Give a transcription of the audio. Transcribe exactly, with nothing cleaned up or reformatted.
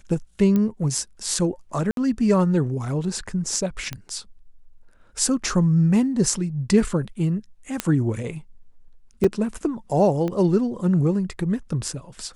The thing was so utterly beyond their wildest conceptions, so tremendously different in every way, it left them all a little unwilling to commit themselves.